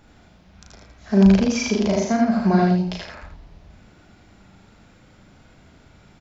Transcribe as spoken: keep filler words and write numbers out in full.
английский для самых маленьких